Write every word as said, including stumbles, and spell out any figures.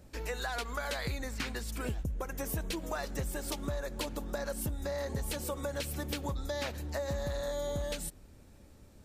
A lot of murder in this industry, but they say too much. They say so many go to bed as a man. They say so many sleeping with men. And